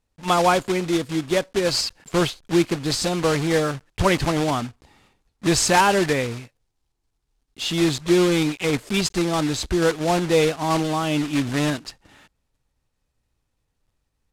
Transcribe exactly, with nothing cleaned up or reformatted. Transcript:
My wife, Wendy, if you get this first week of December here, twenty twenty-one, this Saturday, she is doing a Feasting on the Spirit one-day online event.